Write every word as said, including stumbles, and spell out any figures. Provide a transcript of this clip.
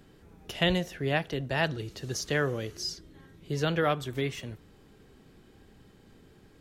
Kenneth reacted badly to the steroids. He's under observation.